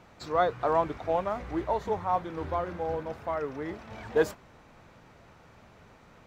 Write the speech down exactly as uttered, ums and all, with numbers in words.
It's right around the corner. We also have the Novari Mall not far away. There's